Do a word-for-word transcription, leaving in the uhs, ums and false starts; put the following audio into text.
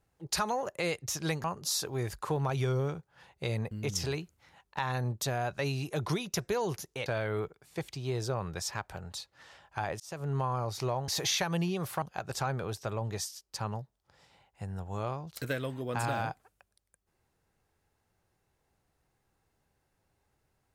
tunnel. It links with Courmayeur in mm. Italy, and uh, they agreed to build it. So fifty years on, this happened. Uh, it's seven miles long. So Chamonix in front. At the time, it was the longest tunnel in the world. Are there longer ones uh, now?